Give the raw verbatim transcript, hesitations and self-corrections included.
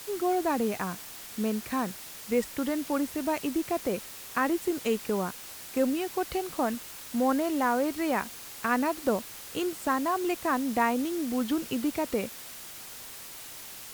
ᱜᱚᱲᱚ ᱫᱟᱲᱮᱭᱟᱜᱼᱟ, ᱢᱮᱱᱠᱷᱟᱱ ᱨᱮᱥᱴᱩᱨᱮᱱᱴ ᱯᱚᱨᱤᱥᱮᱵᱟ ᱤᱫᱤ ᱠᱟᱛᱮ ᱟᱹᱲᱤᱥᱤᱧ ᱟᱹᱭᱠᱟᱹᱣᱟ ᱾ ᱠᱟᱹᱢᱤᱭᱟᱹ ᱠᱚ ᱴᱷᱮᱱ ᱠᱷᱚᱱ ᱢᱚᱱᱮ ᱞᱟᱣᱮᱭ ᱨᱮᱭᱟᱜ ᱟᱱᱟᱴ ᱫᱚ ᱤᱧ ᱥᱟᱱᱟᱢ ᱞᱮᱠᱟᱱ ᱰᱟᱭᱱᱤᱝ ᱵᱩᱡᱩᱱ ᱤᱫᱤ ᱠᱟᱛᱮ